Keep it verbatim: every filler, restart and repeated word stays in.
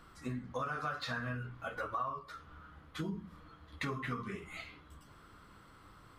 in Uraga Channel at the mouth to Tokyo Bay.